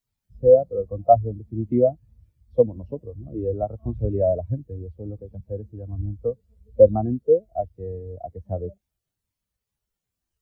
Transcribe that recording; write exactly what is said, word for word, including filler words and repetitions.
sea, pero el contagio en definitiva somos nosotros, ¿no? Y es la responsabilidad de la gente, y eso es lo que hay que hacer, ese llamamiento permanente a que, a que se adecue.